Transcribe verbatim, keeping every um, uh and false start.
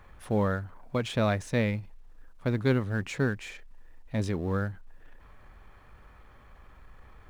for, what shall I say, for the good of her church, as it were,